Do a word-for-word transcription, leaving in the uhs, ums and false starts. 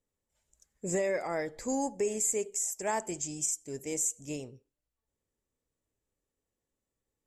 There are two basic strategies to this game.